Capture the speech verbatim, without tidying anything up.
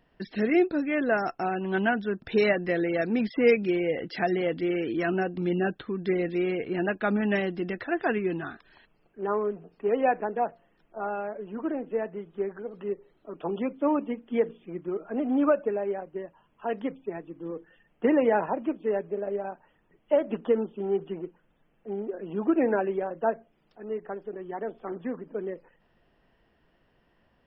Sterin Pagela and Nanazo Pea Delia, Mixege, Chale de Yana Minatu de Yana Camuna de Caracariuna. Now, Tia Tanda, you couldn't say the Tongito, the Gibbs, and it never Delaya, the Hargips had to do. Delia, Hargips had Delaya, Ed Games in it. You couldn't alia that, and it comes to the Yara Sanju.